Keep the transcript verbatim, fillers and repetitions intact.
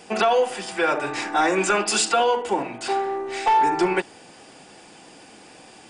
Drauf, ich werde einsam zu Staub und wenn du mich